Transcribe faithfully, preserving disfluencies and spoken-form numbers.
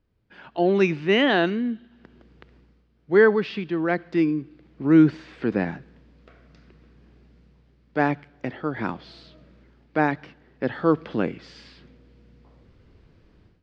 Only then, where was she directing Ruth for that? Back at her house, back at her place.